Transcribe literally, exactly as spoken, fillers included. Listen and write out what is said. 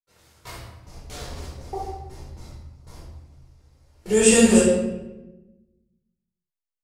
Le jeune